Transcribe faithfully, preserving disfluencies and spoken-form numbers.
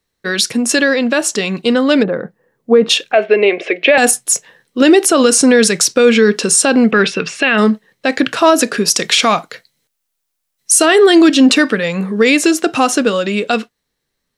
consider investing in a limiter, which, as the name suggests, limits a listener's exposure to sudden bursts of sound that could cause acoustic shock. Sign language interpreting raises the possibility of